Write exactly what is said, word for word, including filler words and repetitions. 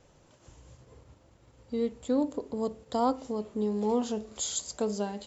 youtube вот так вот не может сказать